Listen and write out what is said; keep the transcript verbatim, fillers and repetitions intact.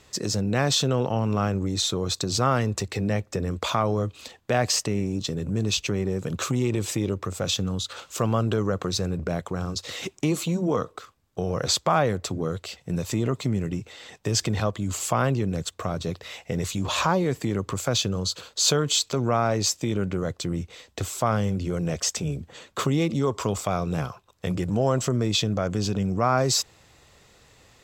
is a national online resource designed to connect and empower backstage and administrative and creative theater professionals from underrepresented backgrounds. If you work or aspire to work in the theater community, this can help you find your next project. And if you hire theater professionals, search the Rise Theater Directory to find your next team. Create your profile now and get more information by visiting Rise